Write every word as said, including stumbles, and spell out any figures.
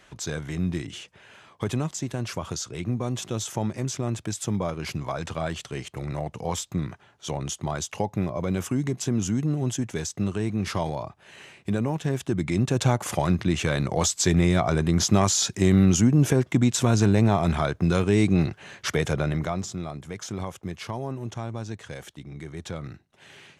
Sehr windig. Heute Nacht zieht ein schwaches Regenband, das vom Emsland bis zum Bayerischen Wald reicht, Richtung Nordosten. Sonst meist trocken, aber in der Früh gibt's im Süden und Südwesten Regenschauer. In der Nordhälfte beginnt der Tag freundlicher, in Ostseenähe allerdings nass. Im Süden fällt gebietsweise länger anhaltender Regen. Später dann im ganzen Land wechselhaft mit Schauern und teilweise kräftigen Gewittern.